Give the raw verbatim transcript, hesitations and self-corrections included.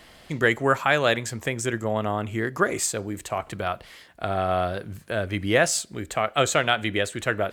break, we're highlighting some things that are going on here at Grace. So we've talked about uh, uh, V B S. We've talked. Oh, sorry, not V B S. We talked about